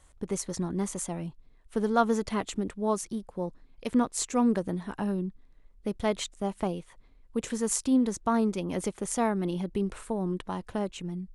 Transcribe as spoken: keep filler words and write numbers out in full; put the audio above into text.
But this was not necessary, for the lover's attachment was equal, if not stronger than her own. They pledged their faith, which was esteemed as binding as if the ceremony had been performed by a clergyman.